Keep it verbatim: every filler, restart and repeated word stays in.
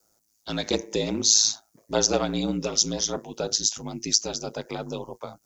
En aquest temps, va esdevenir un dels més reputats instrumentistes de teclat d'Europa.